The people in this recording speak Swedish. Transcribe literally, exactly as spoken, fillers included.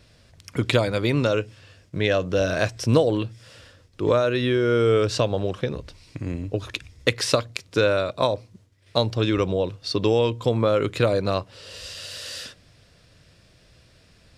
Ukraina vinner med ett noll, då är det ju samma målskillnad. Mm. Och exakt eh, ja, antal gjorda mål. Så då kommer Ukraina